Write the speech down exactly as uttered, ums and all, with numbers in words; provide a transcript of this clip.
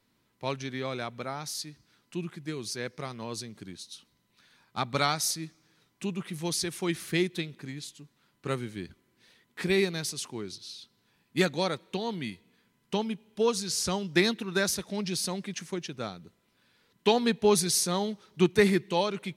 Paulo diria, olha, abrace tudo que Deus é para nós em Cristo. Abrace tudo que você foi feito em Cristo para viver. Creia nessas coisas. E agora tome, tome posição dentro dessa condição que te foi te dada. Tome posição do território que